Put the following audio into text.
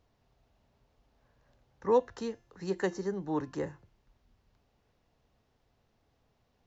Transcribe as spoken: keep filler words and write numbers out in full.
пробки в екатеринбурге